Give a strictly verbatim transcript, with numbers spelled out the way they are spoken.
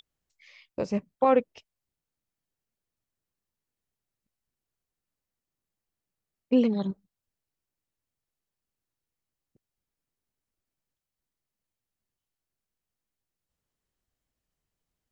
Entonces, ¿por qué? Claro.